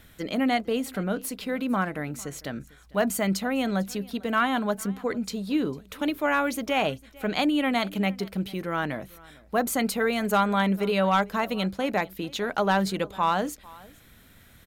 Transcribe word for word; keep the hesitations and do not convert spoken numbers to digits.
an internet-based remote security monitoring system. Web Centurion lets you keep an eye on what's important to you twenty-four hours a day from any internet-connected computer on Earth. Web Centurion's online video archiving and playback feature allows you to pause,